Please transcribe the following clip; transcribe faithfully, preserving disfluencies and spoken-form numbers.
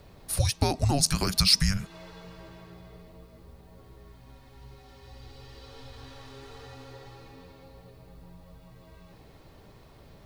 Furchtbar unausgereiftes Spiel.